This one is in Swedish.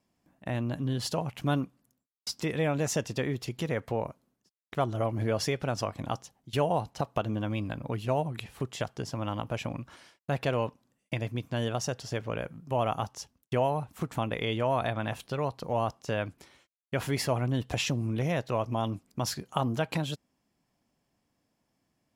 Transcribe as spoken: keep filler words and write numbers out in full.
en ny start. Men redan det sättet jag uttrycker det på skvallrar om hur jag ser på den saken. Att jag tappade mina minnen och jag fortsatte som en annan person. Verkar då, enligt mitt naiva sätt att se på det, vara att jag fortfarande är jag även efteråt. Och att eh, jag förvisso har en ny personlighet och att man, man andra kanske